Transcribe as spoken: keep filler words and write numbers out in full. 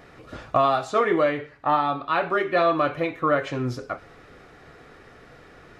Uh, so anyway, um, I break down my paint corrections